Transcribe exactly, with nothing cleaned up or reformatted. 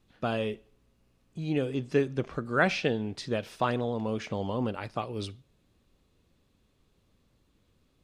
But, you know, it, the, the progression to that final emotional moment I thought was